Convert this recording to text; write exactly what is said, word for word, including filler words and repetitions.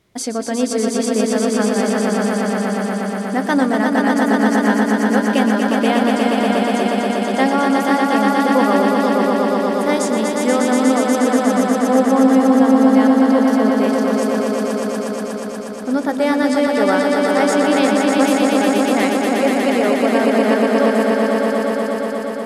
仕事に充実していたと考えられます。中の村から北の村、ろっけんの立山県で北側のさんけんの規模が大きく、祭祀に必要なものを作るための工房のようなものであったと想定しています。この竪穴住居は祭祀儀礼に少しできない酒造りを行う